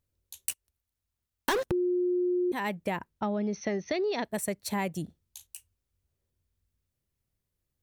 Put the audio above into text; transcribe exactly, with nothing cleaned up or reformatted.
ta'adda a wani sansani a ƙasar Chadi.